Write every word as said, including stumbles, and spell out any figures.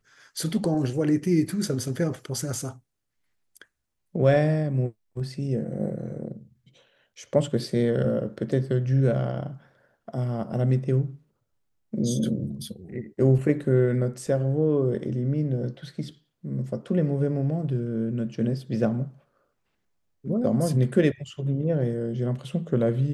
Surtout quand je vois l'été et tout, ça me, ça me fait un peu penser à ça. Ouais, moi aussi, euh, je pense que c'est euh, peut-être dû à, à, à la météo Sûrement, ou- sûrement. et, et au fait que notre cerveau élimine tout ce qui se- enfin, tous les mauvais moments de notre jeunesse, bizarrement. Ouais, Bizarrement, je c'est n'ai que les bons souvenirs et euh, j'ai l'impression que la vie